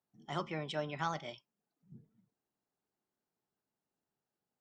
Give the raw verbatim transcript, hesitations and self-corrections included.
I hope you're enjoying your holiday.